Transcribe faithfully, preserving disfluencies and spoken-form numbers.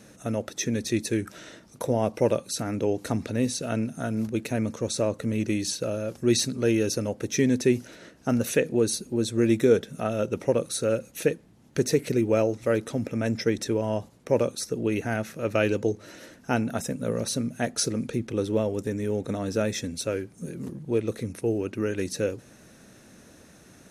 an opportunity to acquire products and or companies, and, and we came across Archimedes uh, recently as an opportunity, and the fit was, was really good. Uh, the products uh, fit particularly well, very complementary to our products that we have available, and I think there are some excellent people as well within the organisation, so we're looking forward really to